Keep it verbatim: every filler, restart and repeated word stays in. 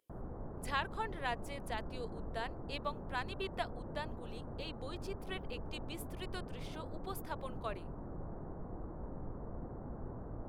ঝাড়খণ্ড রাজ্যের জাতীয় উদ্যান এবং প্রাণীবিদ্যা উদ্যানগুলি এই বৈচিত্র্যের একটি বিস্তৃত দৃশ্য উপস্থাপন করে।